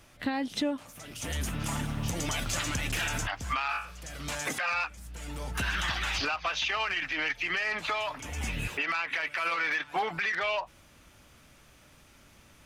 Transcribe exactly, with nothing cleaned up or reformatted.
Calcio. Ma la passione, il divertimento, mi manca il calore del pubblico.